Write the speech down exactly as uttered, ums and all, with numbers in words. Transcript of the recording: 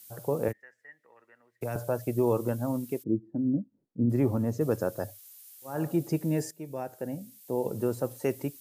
को adjacent organ, उसके आसपास के जो ऑर्गन है उनके फ्रिक्शन में इंजरी होने से बचाता है। वॉल की थिकनेस की बात करें तो जो सबसे थिक